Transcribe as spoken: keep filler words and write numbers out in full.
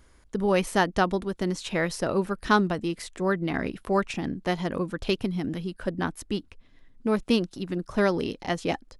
The boy sat doubled within his chair, so overcome by the extraordinary fortune that had overtaken him that he could not speak, nor think even clearly as yet.